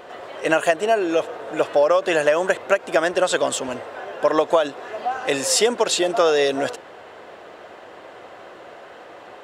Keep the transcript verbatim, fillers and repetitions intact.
En Argentina los, los porotos y las legumbres prácticamente no se consumen, por lo cual el cien por ciento de nuestra